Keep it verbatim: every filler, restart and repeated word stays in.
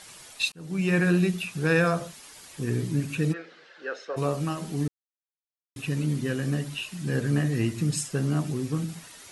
İşte bu yerellik veya e, ülkenin yasalarına uygun, ülkenin geleneklerine, eğitim sistemine uygun